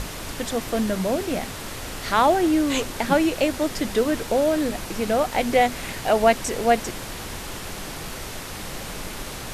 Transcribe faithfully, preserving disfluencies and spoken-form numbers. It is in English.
hospital for pneumonia. How are you how are you able to do it all, you know? And uh, uh, what what